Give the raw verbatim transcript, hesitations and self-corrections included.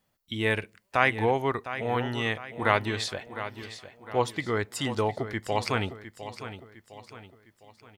jer taj govor, on je uradio sve. Postigao je cilj da okupi poslanik.